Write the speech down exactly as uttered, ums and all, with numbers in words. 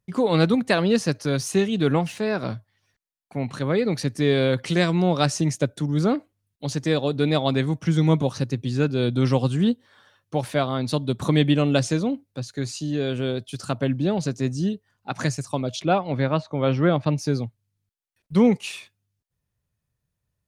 Nico, on a donc terminé cette euh, série de l'enfer qu'on prévoyait. Donc, c'était euh, Clermont Racing Stade Toulousain. On s'était re- donné rendez-vous plus ou moins pour cet épisode euh, d'aujourd'hui pour faire hein, une sorte de premier bilan de la saison. Parce que si euh, je, tu te rappelles bien, on s'était dit, après ces trois matchs-là, on verra ce qu'on va jouer en fin de saison. Donc,